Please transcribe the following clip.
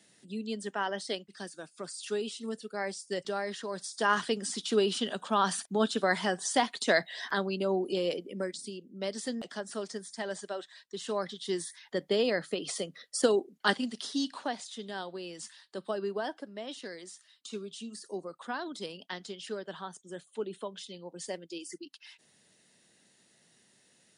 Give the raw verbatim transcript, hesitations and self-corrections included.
Unions are balloting because of a frustration with regards to the dire short staffing situation across much of our health sector. And we know uh, emergency medicine consultants tell us about the shortages that they are facing. So I think the key question now is that while we welcome measures to reduce overcrowding and to ensure that hospitals are fully functioning over seven days a week,